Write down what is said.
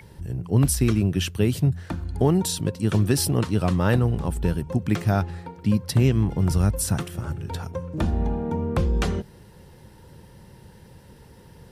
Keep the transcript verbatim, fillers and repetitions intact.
In unzähligen Gesprächen und mit ihrem Wissen und ihrer Meinung auf der Republika die Themen unserer Zeit verhandelt haben.